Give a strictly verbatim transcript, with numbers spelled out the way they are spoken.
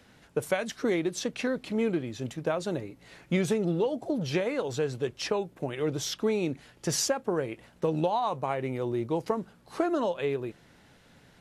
The feds created secure communities in two thousand eight, using local jails as the choke point or the screen to separate the law-abiding illegal from criminal alien.